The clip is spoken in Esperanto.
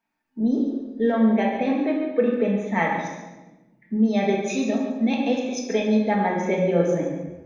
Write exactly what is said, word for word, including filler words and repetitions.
Mi longatempe pripensadis; mia decido ne estis prenita malserioze.